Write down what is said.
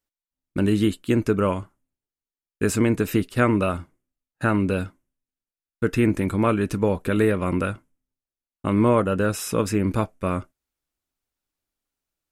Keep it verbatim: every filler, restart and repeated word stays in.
Men det gick inte bra. Det som inte fick hända, hände. För Tintin kom aldrig tillbaka levande. Han mördades av sin pappa.